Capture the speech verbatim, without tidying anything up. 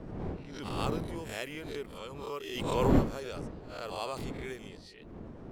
ভারতীয় ভ্যারিয়েন্টের ভয়ঙ্কর এই করোনা ভাইরাস আর বাবাকে কেড়ে নিয়েছে।